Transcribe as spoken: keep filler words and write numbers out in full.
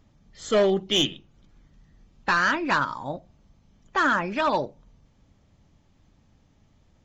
搜地，打扰，大肉。